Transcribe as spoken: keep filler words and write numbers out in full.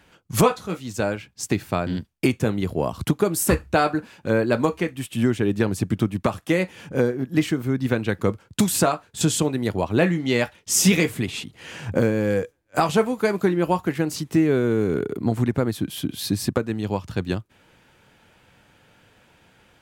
Votre visage, Stéphane, mmh. est un miroir. Tout comme cette table, euh, la moquette du studio, j'allais dire, mais c'est plutôt du parquet, euh, les cheveux d'Ivan Jacob, tout ça, ce sont des miroirs. La lumière s'y réfléchit. Euh, alors j'avoue quand même que les miroirs que je viens de citer, euh, m'en voulez pas, mais ce, ce, c'est, c'est pas des miroirs très bien.